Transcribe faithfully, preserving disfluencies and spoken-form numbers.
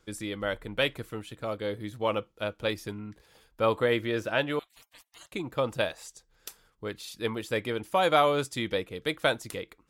is the American baker from Chicago who's won a, a place in Belgravia's annual baking contest, which in which they're given five hours to bake a big fancy cake.